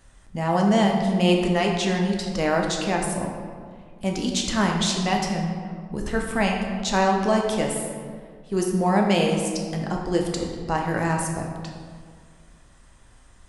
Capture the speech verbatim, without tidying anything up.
Now and then he made the night journey to Darach Castle, and each time she met him with her frank, childlike kiss, he was more amazed and uplifted by her aspect.